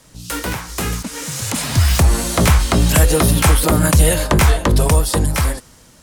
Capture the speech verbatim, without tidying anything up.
Тратил все чувства на тех, кто вовсе не ценит.